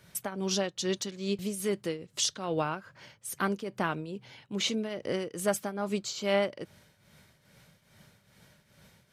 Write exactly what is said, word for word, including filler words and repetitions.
stanu rzeczy, czyli wizyty w szkołach z ankietami. Musimy zastanowić się,